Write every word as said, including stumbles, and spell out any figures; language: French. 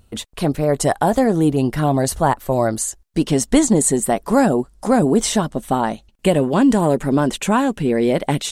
compared to other leading commerce platforms. Because businesses that grow, grow with Shopify. Get a one dollar per month trial period at